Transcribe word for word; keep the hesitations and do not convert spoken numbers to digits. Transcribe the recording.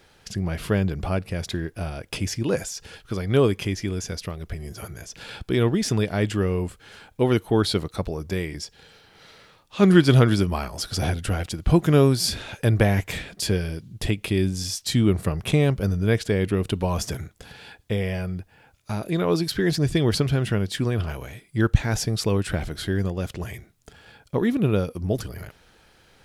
my friend and podcaster uh, Casey Liss, because I know that Casey Liss has strong opinions on this. But, you know, recently I drove over the course of a couple of days, hundreds and hundreds of miles, because I had to drive to the Poconos and back to take kids to and from camp. And then the next day I drove to Boston. And, uh, you know, I was experiencing the thing where sometimes you're on a two-lane highway, you're passing slower traffic, so you're in the left lane, or even in a multi-lane highway.